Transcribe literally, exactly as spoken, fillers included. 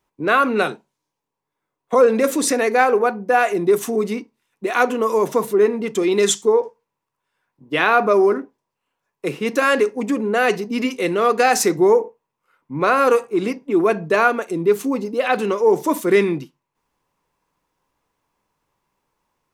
namnal hol ndefu Sénégal wadda e ndefuuji ɗe aduna o fof rendi to UNESCO jaabawol e hitaande ujunnaaji ɗiɗi e noogaase goo maaro e liɗɗi waddaama e ndefuuji ɗi aduna o fof rendi